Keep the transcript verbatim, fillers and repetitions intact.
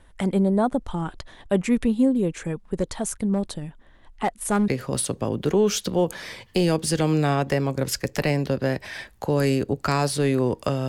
and in another part, a drooping heliotrope with a Tuscan motto, at sun... osoba u društvu i obzirom na demografske trendove koji ukazuju uh,